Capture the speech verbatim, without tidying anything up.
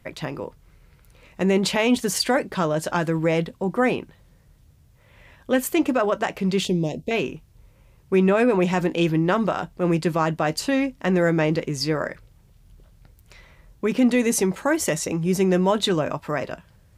rectangle, and then change the stroke colour to either red or green. Let's think about what that condition might be. We know when we have an even number when we divide by two and the remainder is zero. We can do this in processing using the modulo operator.